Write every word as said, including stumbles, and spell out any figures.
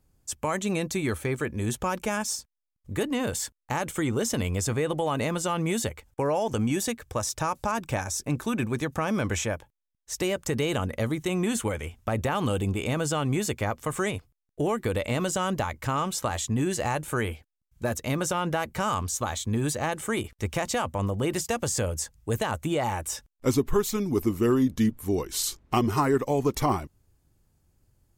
It's barging into your favorite news podcasts? Good news. Ad-free listening is available on Amazon Music for all the music plus top podcasts included with your Prime membership. Stay up to date on everything newsworthy by downloading the Amazon Music app for free or go to amazon.com slash news ad free. That's amazon.com slash news ad free to catch up on the latest episodes without the ads. As a person with a very deep voice, I'm hired all the time.